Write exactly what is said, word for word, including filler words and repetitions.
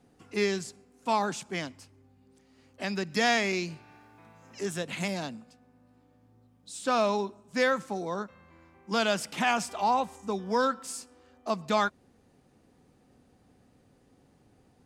is far spent, and the day is at hand. So, therefore, let us cast off the works of darkness